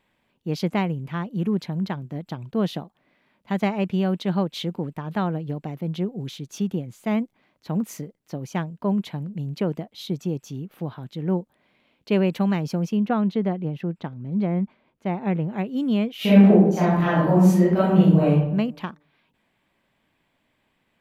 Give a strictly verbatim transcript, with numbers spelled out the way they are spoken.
也是带领他一路成长的掌舵手。他在 I P O 之后持股达到了有 百分之五十七点三， 从此走向功成名就的世界级富豪之路。这位充满雄心壮志的脸书掌门人在二零二一年宣布将他的公司更名为 Meta。